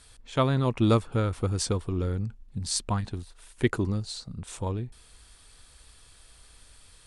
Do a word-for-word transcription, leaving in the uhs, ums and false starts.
Shall I not love her for herself alone, in spite of fickleness and folly?